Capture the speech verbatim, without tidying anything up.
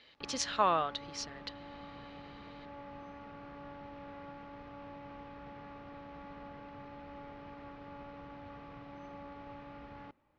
"It is hard," he said.